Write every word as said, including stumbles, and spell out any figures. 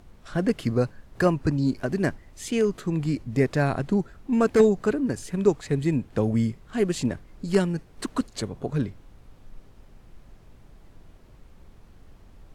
ꯊꯥꯗꯈꯤꯕ company ꯑꯗꯨꯅ ꯁꯦꯜ-ꯊꯨꯝꯒꯤ data ꯑꯗꯨ ꯃꯇꯧ ꯀꯔꯝꯅ ꯁꯦꯝꯗꯣꯛ-ꯁꯦꯝꯖꯤꯟ ꯇꯧꯋꯤ ꯍꯥꯏꯕꯁꯤꯅ ꯌꯥꯝꯅ ꯇꯨꯀꯠꯆꯕ ꯄꯣꯛꯍꯜꯂꯤ꯫